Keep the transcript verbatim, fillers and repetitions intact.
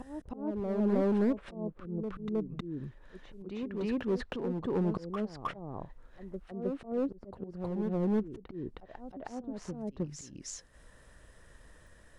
Parliament which indeed was close to Umgana's kraal, and the forest that was called Home of the Dead, but out of sight of these.